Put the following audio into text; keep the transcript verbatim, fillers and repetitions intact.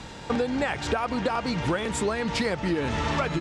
the next Abu Dhabi Grand Slam champion.